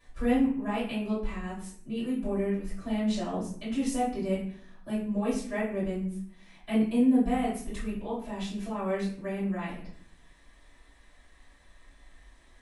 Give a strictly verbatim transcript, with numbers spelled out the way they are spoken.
Prim, right-angled paths, neatly bordered with clamshells, intersected it like moist red ribbons, and in the beds between old-fashioned flowers ran riot.